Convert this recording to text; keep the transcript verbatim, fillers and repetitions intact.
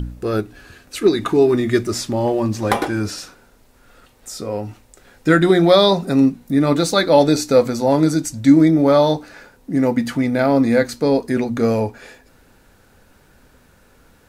but it's really cool when you get the small ones like this. So they're doing well, and you know, just like all this stuff, as long as it's doing well, you know, between now and the expo, it'll go.